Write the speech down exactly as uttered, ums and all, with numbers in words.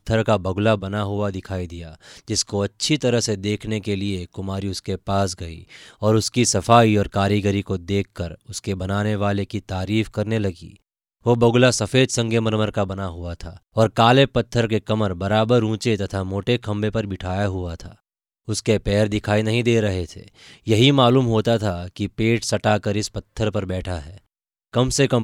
پتھر کا بگلا بنا ہوا دکھائی دیا، جس کو اچھی طرح سے دیکھنے کے لیے کماری اس کے پاس گئی اور اس کی صفائی اور کاریگری کو دیکھ کر اس کے بنانے والے کی تعریف کرنے لگی۔ وہ بگلا سفید سنگ مرمر کا بنا ہوا تھا اور کالے پتھر کے کمر برابر اونچے تتھا موٹے کھمبے پر بٹھایا ہوا تھا۔ اس کے پیر دکھائی نہیں دے رہے تھے، یہی معلوم ہوتا تھا کہ پیٹ سٹا کر اس پتھر پر بیٹھا ہے۔ کم سے کم